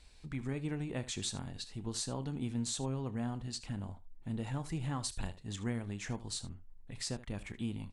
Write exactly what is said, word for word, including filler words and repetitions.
be regularly exercised. He will seldom even soil around his kennel, and a healthy house pet is rarely troublesome, except after eating.